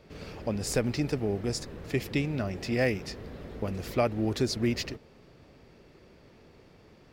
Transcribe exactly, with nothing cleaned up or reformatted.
on the seventeenth of August fifteen ninety-eight, when the floodwaters reached